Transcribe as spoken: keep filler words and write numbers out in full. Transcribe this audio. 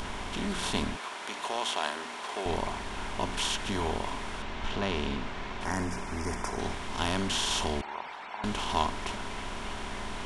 Do you think because I am poor, obscure, plain, and little, I am soul and heart?